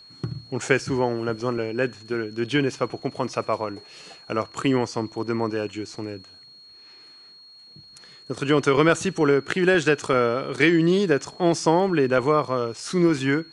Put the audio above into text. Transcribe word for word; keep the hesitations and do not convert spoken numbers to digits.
On le fait souvent, on a besoin de l'aide de, de Dieu, n'est-ce pas, pour comprendre sa parole. Alors prions ensemble pour demander à Dieu son aide. Notre Dieu, on te remercie pour le privilège d'être réunis, d'être ensemble et d'avoir sous nos yeux